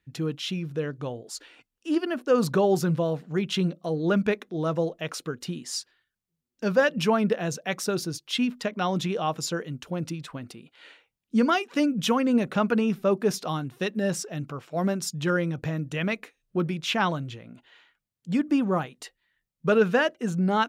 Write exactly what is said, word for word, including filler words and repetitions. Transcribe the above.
to achieve their goals, even if those goals involve reaching Olympic-level expertise. Yvette joined as Exos' Chief Technology Officer in twenty twenty. You might think joining a company focused on fitness and performance during a pandemic would be challenging. You'd be right. But Yvette is not